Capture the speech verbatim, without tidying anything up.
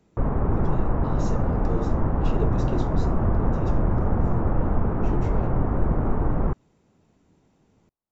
对，以什么歌手 actually the biscuits from Singapore taste very good. You should try it.